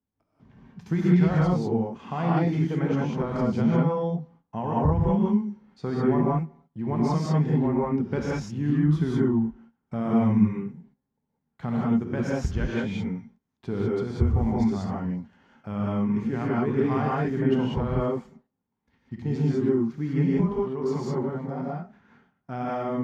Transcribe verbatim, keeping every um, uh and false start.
three D charts or high three-dimensional charts in general are a problem. So you want you want something, you want the best view to um, kind of the best suggestion to, to perform this timing. Um, if you have a really high three-dimensional curve, you can easily do three D input, but also work on that. Um,